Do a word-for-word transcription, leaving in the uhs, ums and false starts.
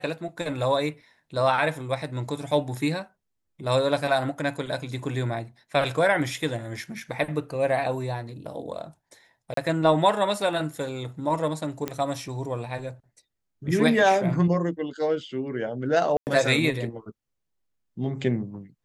اكلات ممكن اللي هو ايه، اللي هو عارف الواحد من كتر حبه فيها، اللي هو يقول لك لا انا ممكن اكل الاكل دي كل يوم عادي. فالكوارع مش كده، انا مش مش بحب الكوارع قوي يعني اللي هو. لكن لو مره مثلا في ال- مره مثلا كل خمس شهور ولا حاجه، مش مين يا وحش عم فاهم. مرة كل خمس شهور يا عم؟ لا، او مثلا تغيير ممكن يعني. ممكن